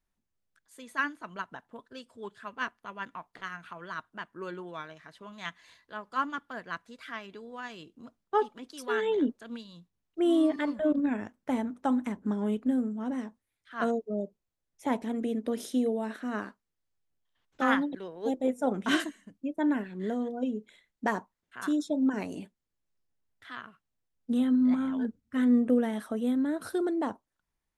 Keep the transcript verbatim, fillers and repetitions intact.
ซีซั่นสำหรับแบบพวกรีคูดเขาแบบตะวันออกกลางเขารับแบบรัวๆเลยค่ะช่วงเนี้ยแล้วก็มาเปิดรับที่ไทยด้วยเมื่อก็อีกไม่กี่ใช่วันเนี่ยจะมีมีอือัมนนึงอ่ะแต่ต้องแอบเมานิดนึงว่าแบบเอค่ะอสายการบินตัวคิวอะค่ะต้ออ่ะงรู้เคยไปส่งพี่สาวที่สนามเลยแบบค่ะที่เชียงใหม่ค่ะเยี่ยมมาแล้วกการดูแลเขาแย่มากคือมันแบบ